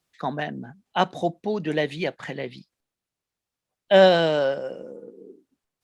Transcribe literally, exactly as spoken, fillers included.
quand même, à propos de la vie après la vie. Heu